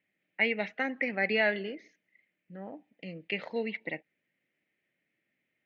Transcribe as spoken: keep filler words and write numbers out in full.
Hay bastantes variables, ¿no? En qué hobbies practicas.